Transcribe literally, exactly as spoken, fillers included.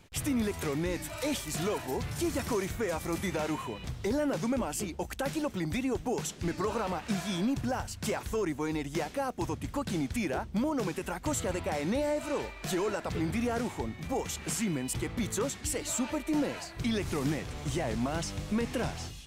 Στην Ηλεκτρονέτ έχεις λόγο και για κορυφαία φροντίδα ρούχων. Έλα να δούμε μαζί οκτάκιλο πλυντήριο Bosch με πρόγραμμα Υγιεινή Plus και αθόρυβο ενεργειακά αποδοτικό κινητήρα μόνο με τετρακόσια δεκαεννέα ευρώ. Και όλα τα πλυντήρια ρούχων Bosch, Siemens και Pichos σε σούπερ τιμές. Ηλεκτρονέτ. Για εμάς μετράς.